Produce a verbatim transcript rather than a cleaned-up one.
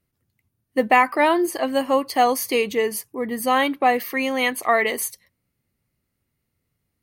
The backgrounds of the hotel stages were designed by freelance artists.